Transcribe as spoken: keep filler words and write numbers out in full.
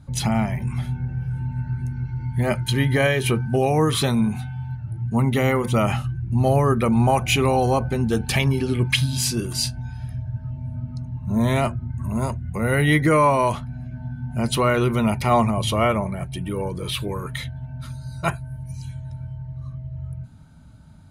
time. Yeah, three guys with blowers and one guy with a mower to mulch it all up into tiny little pieces. Yeah, well, there you go. That's why I live in a townhouse, so I don't have to do all this work.